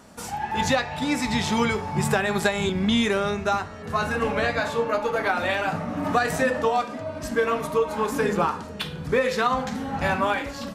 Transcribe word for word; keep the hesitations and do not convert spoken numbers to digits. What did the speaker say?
E dia quinze de julho estaremos aí em Miranda, fazendo um mega show pra toda a galera. Vai ser top, esperamos todos vocês lá. Beijão, é nóis!